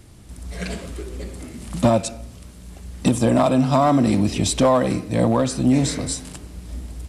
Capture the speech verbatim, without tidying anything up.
But if they're not in harmony with your story, they're worse than useless.